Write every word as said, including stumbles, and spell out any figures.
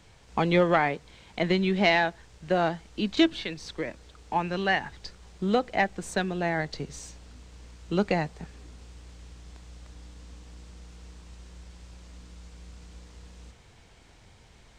on your right, and then you have the Egyptian script on the left. Look at the similarities. Look at them.